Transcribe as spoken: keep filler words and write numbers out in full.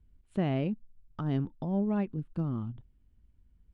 Say, I am all right with God.